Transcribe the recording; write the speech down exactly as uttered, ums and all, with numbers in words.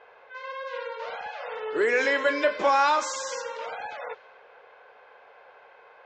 Reliving the past.